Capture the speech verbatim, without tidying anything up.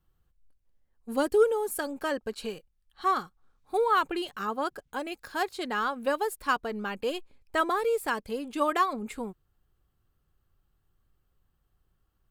વધુનો સંકલ્પ છે, હા, હું આપણી આવક અને ખર્ચના વ્યવસ્થાપન માટે તમારી સાથે જોડાઉં છું.